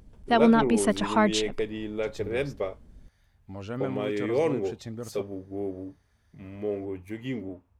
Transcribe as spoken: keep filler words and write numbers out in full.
That will not be such a hardship. Можemy mówić o rozwoju przedsiębiorstwa.